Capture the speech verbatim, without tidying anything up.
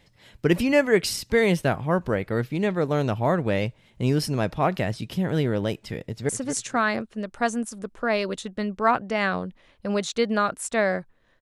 But if you never experienced that heartbreak, or if you never learned the hard way, and you listen to my podcast, you can't really relate to it. It's very of his triumph in the presence of the prey which had been brought down, and which did not stir.